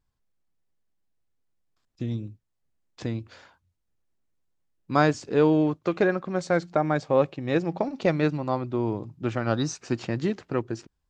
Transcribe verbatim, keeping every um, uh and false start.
Sim, sim. Mas eu tô querendo começar a escutar mais rock mesmo. Como que é mesmo o nome do, do jornalista que você tinha dito pra eu pesquisar?